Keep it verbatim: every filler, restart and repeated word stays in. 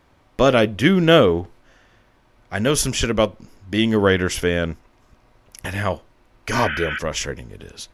But I do know, I know some shit about being a Raiders fan and how goddamn frustrating it is.